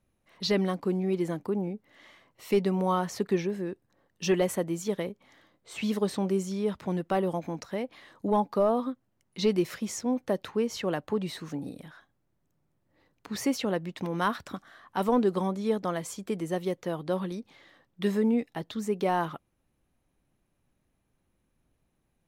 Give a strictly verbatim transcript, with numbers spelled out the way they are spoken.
J'aime l'inconnu et les inconnus, fais de moi ce que je veux, je laisse à désirer, suivre son désir pour ne pas le rencontrer, ou encore, j'ai des frissons tatoués sur la peau du souvenir. Poussé sur la butte Montmartre, avant de grandir dans la cité des aviateurs d'Orly, devenue à tous égards